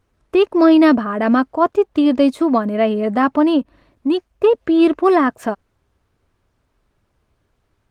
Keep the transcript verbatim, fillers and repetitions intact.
प्रत्येक महिना भाडामा कति तिर्दैछु भनेर हेर्दा पनि निकै पिर पो लाग्छ।